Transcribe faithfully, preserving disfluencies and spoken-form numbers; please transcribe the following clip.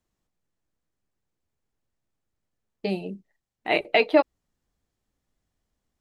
Sim. É, é que eu